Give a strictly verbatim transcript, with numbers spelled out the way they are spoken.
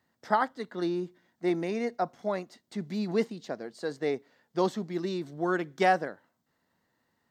Practically, they made it a point to be with each other. It says they, those who believe were together.